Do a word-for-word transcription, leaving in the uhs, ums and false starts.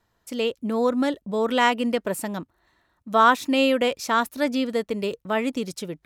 ലെ നോർമൻ ബോർലാഗിന്റെ പ്രസംഗം വാർഷ്ണേയുടെ ശാസ്ത്രജീവിതത്തിന്റെ വഴി തിരിച്ചുവിട്ടു.